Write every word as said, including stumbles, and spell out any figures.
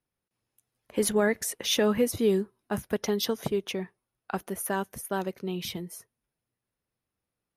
His works show his view of potential future of the South Slavic nations.